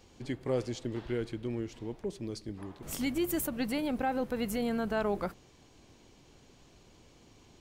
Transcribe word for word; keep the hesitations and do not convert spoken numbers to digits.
Этих праздничных мероприятий, думаю, что вопросов у нас не будет. Следить за соблюдением правил поведения на дорогах.